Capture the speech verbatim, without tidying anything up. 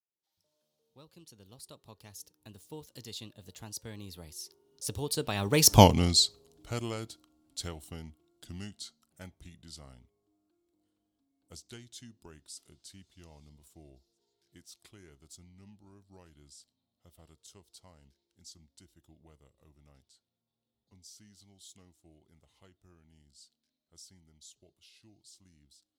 Welcome to the Lost Dot Podcast and the fourth edition of the Trans-Pyrenees race, supported by our race partners, Pedaled, Tailfin, Komoot and Peak Design. As day two breaks at T P R number four, it's clear that a number of riders have had a tough time in some difficult weather overnight. Unseasonal snowfall in the High Pyrenees has seen them swap short sleeves